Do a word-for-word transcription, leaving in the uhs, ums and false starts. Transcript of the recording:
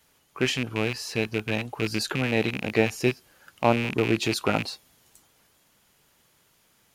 Christian Voice said the bank was discriminating against it on religious grounds.